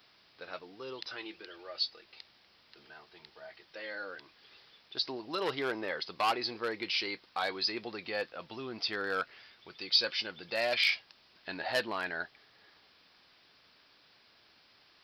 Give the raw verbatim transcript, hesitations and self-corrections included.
that have a little tiny bit of rust, like the mounting bracket there, and just a little here and there. So the body's in very good shape. I was able to get a blue interior with the exception of the dash and the headliner.